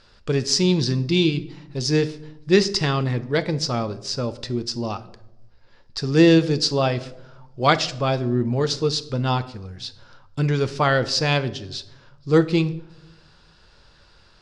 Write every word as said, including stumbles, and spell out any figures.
But it seems indeed as if this town had reconciled itself to its lot, to live its life watched by the remorseless binoculars, under the fire of savages, lurking